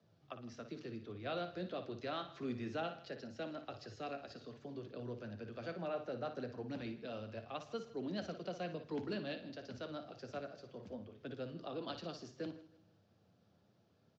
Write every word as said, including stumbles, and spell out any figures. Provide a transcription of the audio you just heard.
administrativ-teritorială pentru a putea fluidiza ceea ce înseamnă accesarea acestor fonduri europene. Pentru că, așa cum arată datele problemei de astăzi, România s-ar putea să aibă probleme în ceea ce înseamnă accesarea acestor fonduri. Pentru că avem același sistem